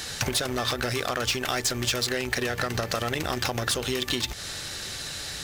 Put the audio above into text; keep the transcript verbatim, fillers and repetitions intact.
Նախագահի առաջին այցը միջազգային քրեական դատարանին անդամակցող երկիր։